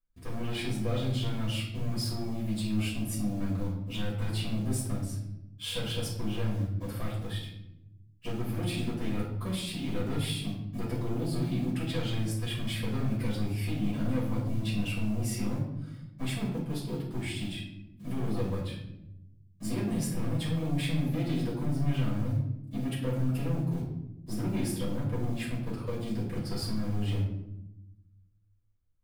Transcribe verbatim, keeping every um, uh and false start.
To może się zdarzyć, że nasz umysł nie widzi już nic innego, że tracimy dystans, szersze spojrzenie, otwartość. Żeby wrócić do tej lekkości i radości, do tego luzu i uczucia, że jesteśmy świadomi każdej chwili, a nie owładnięci naszą misją, musimy po prostu odpuścić, wyluzować. Z jednej strony ciągle musimy wiedzieć, dokąd zmierzamy i być w pewnym kierunku. Z drugiej strony powinniśmy podchodzić do procesu na luzie.